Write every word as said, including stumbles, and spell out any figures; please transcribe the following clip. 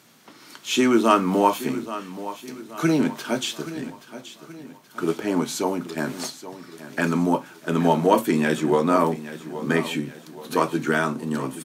She was on morphine. Couldn't even touch the thing because the pain was so intense. And the more and the more morphine, as you well know, makes you start to drown in your own